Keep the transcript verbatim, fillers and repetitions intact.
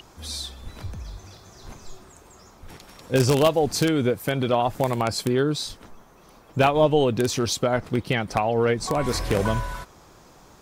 is a level two that fended off one of my spheres. That level of disrespect we can't tolerate, so I just killed him.